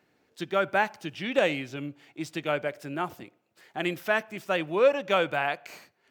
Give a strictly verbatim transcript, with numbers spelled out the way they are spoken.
To go back to Judaism is to go back to nothing. And in fact, if they were to go back,